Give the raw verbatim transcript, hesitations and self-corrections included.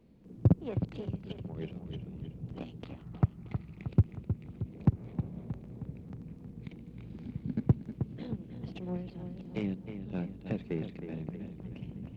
Yes, please. Thank you. Mister Morris, and, and uh, Pesky is coming.